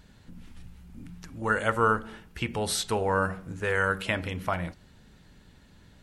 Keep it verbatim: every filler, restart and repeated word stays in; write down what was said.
wherever people store their campaign finance.